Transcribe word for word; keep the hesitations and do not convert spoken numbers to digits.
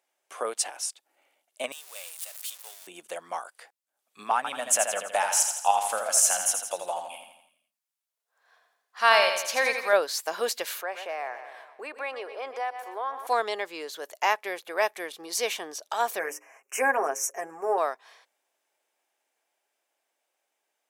Protest. Any way that people leave their mark. Monuments at their best offer a sense of belonging. Hi, it's Terry Gross, the host of Fresh Air. We bring you in-depth, long-form interviews with actors, directors, musicians, authors, journalists, and more.